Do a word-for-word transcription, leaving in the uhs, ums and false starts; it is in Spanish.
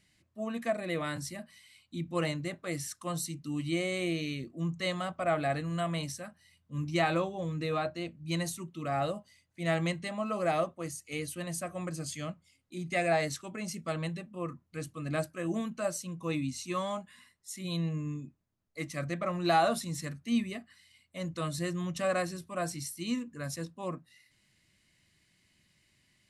Pública relevancia y por ende pues constituye un tema para hablar en una mesa, un diálogo, un debate bien estructurado. Finalmente hemos logrado pues eso en esta conversación y te agradezco principalmente por responder las preguntas sin cohibición, sin echarte para un lado, sin ser tibia. Entonces muchas gracias por asistir, gracias por